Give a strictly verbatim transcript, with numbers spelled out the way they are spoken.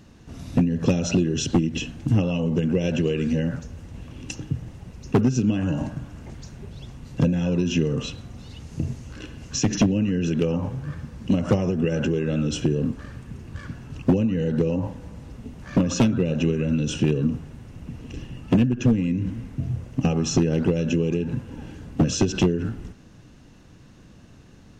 in your class leader speech how long we've been graduating here. But this is my home, and now it is yours. sixty-one years ago, my father graduated on this field. One year ago, my son graduated on this field. And in between, obviously I graduated, my sister